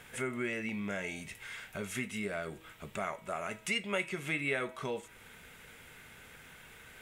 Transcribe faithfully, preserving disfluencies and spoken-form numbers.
never really made a video about that. I did make a video called